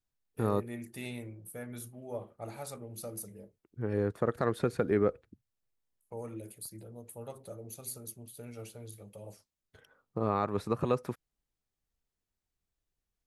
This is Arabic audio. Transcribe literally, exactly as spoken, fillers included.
آه، اه. ليلتين، فاهم، اسبوع، على حسب المسلسل يعني. آه، اتفرجت على مسلسل ايه بقى؟ بقول لك يا سيدي، انا اتفرجت على مسلسل اسمه سترينجر ثينجز، لو تعرفه. اه عارف، بس ده خلصته.